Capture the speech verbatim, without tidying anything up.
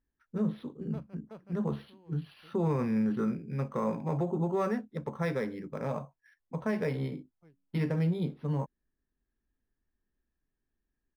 でも、そ、んなんか、そそうなんですよ。なんか、まあ僕、僕はね、やっぱ海外にいるから、まあ、海外にはい。いるために、その、